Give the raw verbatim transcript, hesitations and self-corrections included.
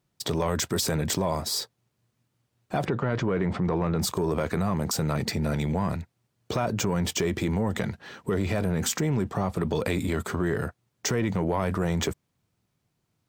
a large percentage loss. After graduating from the London School of Economics in nineteen ninety-one, Platt joined J P Morgan, where he had an extremely profitable eight-year career, trading a wide range of